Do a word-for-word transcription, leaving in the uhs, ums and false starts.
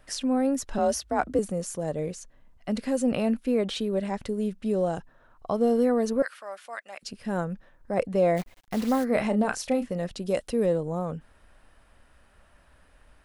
Next morning's post brought business letters, and Cousin Ann feared she would have to leave Beulah, although there was work for a fortnight to come, right there, and Margaret had not strength enough to get through it alone.